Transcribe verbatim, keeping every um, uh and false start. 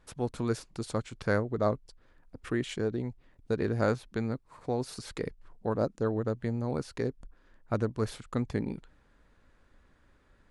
possible to listen to such a tale without appreciating that it has been a close escape, or that there would have been no escape had the blizzard continued.